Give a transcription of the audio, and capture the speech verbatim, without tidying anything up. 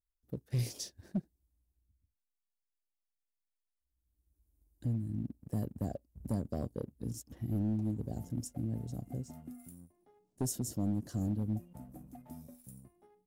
But paint. And then that, that, that velvet is hanging near the bathroom, sitting in the writer's office. This was fun, the condom.